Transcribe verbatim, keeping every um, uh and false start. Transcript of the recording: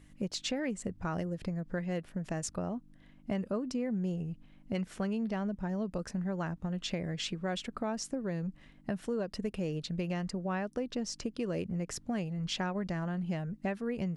"It's Cherry," said Polly, lifting up her head from Fesquel. And oh dear me! And flinging down the pile of books in her lap on a chair, she rushed across the room and flew up to the cage and began to wildly gesticulate and explain and shower down on him every